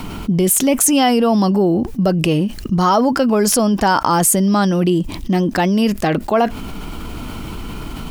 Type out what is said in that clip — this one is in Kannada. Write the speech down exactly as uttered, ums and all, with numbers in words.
ಡಿಸ್ಲೆಕ್ಸಿಯಾ ಇರೋ ಮಗು ಬಗ್ಗೆ ಭಾವುಕಗೊಳಿಸೋಂಥ ಆ ಸಿನ್ಮಾ ನೋಡಿ ನಂಗ್ ಕಣ್ಣೀರ್ ತಡ್ಕೊಳಕ್